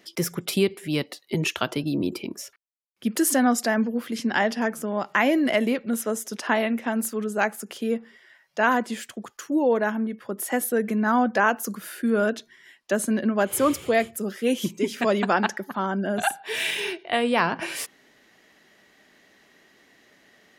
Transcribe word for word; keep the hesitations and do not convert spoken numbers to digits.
diskutiert wird in Strategie-Meetings. Gibt es denn aus deinem beruflichen Alltag so ein Erlebnis, was du teilen kannst, wo du sagst, okay, da hat die Struktur oder haben die Prozesse genau dazu geführt, dass ein Innovationsprojekt so richtig vor die Wand gefahren ist? äh, ja.